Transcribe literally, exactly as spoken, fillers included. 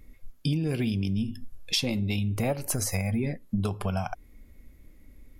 Il Rimini scende in terza serie dopo la